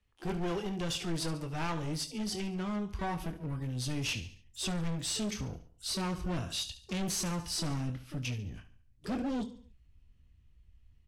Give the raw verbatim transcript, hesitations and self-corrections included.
Goodwill Industries of the Valleys is a non-profit organization serving Central, Southwest, and Southside Virginia. Goodwill